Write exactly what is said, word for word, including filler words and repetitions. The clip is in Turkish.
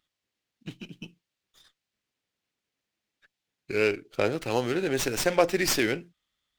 Ya kanka tamam öyle de mesela sen bataryayı seviyorsun.